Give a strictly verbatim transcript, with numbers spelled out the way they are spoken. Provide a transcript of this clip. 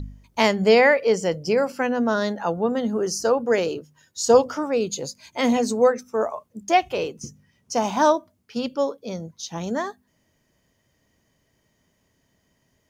And there is a dear friend of mine, a woman who is so brave, so courageous, and has worked for decades to help people in China.